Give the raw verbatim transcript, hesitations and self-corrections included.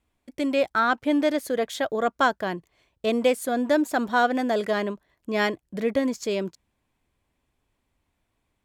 രാജ്യത്തിന്റെ ആഭ്യന്തര സുരക്ഷ ഉറപ്പാക്കാൻ എന്റെ സ്വന്തം സംഭാവന നൽകാനും ഞാൻ ദൃഢനിശ്ചയം ചെയ്തു.